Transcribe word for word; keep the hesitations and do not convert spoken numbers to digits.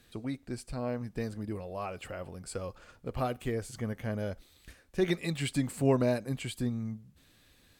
It's a week this time. Dan's going to be doing a lot of traveling, so the podcast is going to kind of take an interesting format, interesting